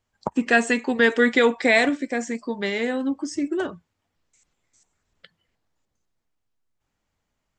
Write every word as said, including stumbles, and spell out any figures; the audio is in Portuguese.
Ficar sem comer porque eu quero ficar sem comer, eu não consigo, não.